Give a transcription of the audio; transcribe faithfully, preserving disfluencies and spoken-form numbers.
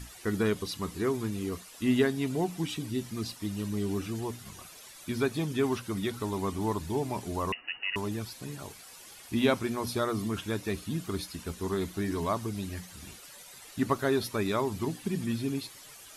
когда я посмотрел на нее, и я не мог усидеть на спине моего животного. И затем девушка въехала во двор дома, у ворот которого я стоял. И я принялся размышлять о хитрости, которая привела бы меня к ней. И пока я стоял, вдруг приблизились